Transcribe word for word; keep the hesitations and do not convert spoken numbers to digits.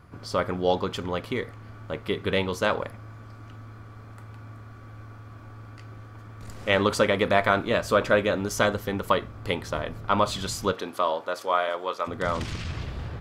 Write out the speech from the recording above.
so I can wall glitch them like here, like get good angles that way. And looks like I get back on, yeah, so I try to get on this side of the fin to fight pink side. I must have just slipped and fell. That's why I was on the ground.